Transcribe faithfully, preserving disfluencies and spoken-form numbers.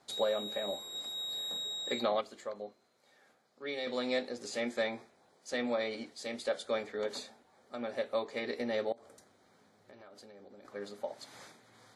display on the panel. Acknowledge the trouble. Re-enabling it is the same thing, same way, same steps going through it. I'm going to hit OK to enable, and now it's enabled and it clears the faults.